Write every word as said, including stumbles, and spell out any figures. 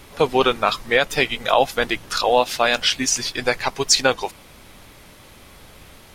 Die wurde nach mehrtägigen aufwendigen Trauerfeiern schließlich in der Kapuzinergruft